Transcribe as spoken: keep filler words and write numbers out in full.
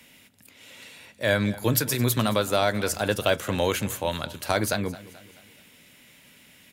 Ähm, grundsätzlich muss man aber sagen, dass alle drei Promotion-Formen, also Tagesangebot,